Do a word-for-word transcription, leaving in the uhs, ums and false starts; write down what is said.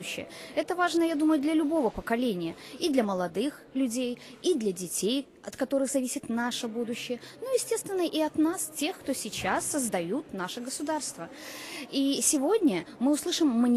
Это важно, я думаю, для любого поколения, и для молодых людей, и для детей, от которых зависит наше будущее, ну, естественно, и от нас, тех, кто сейчас создают наше государство. И сегодня мы услышим мнение